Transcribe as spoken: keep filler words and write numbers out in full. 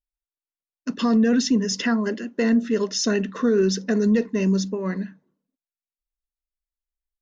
Upon noticing his talent, Banfield signed Cruz and the nickname was born.